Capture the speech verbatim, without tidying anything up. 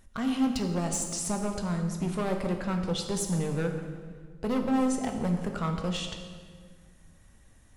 I had to rest several times before I could accomplish this maneuver, but it was at length accomplished.